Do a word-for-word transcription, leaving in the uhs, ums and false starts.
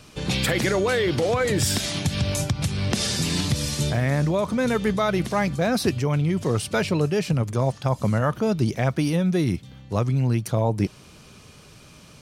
Take it away, boys. And welcome in, everybody. Frank Bassett joining you for a special edition of Golf Talk America, the Appy M V, lovingly called the